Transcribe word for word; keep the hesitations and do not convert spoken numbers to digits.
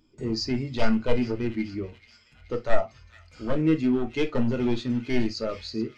ऐसे ही जानकारी भरे वीडियो तथा वन्य जीवों के कंजर्वेशन के हिसाब से